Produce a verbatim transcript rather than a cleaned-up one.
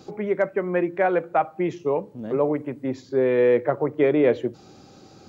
Πήγε κάποια μερικά λεπτά πίσω, ναι. λόγω και της ε, κακοκαιρίας